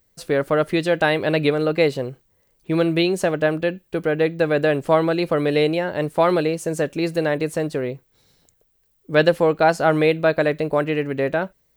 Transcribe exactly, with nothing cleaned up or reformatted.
for a future time and a given location. Human beings have attempted to predict the weather informally for millennia and formally since at least the nineteenth century. Weather forecasts are made by collecting quantitative data